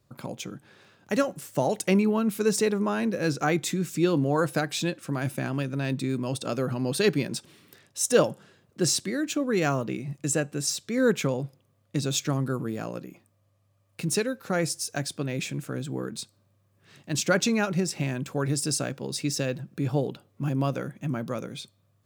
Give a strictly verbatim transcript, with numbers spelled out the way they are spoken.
culture. I don't fault anyone for this state of mind, as I too feel more affectionate for my family than I do most other Homo sapiens. Still, the spiritual reality is that the spiritual is a stronger reality. Consider Christ's explanation for his words. And stretching out his hand toward his disciples, he said, "Behold, my mother and my brothers."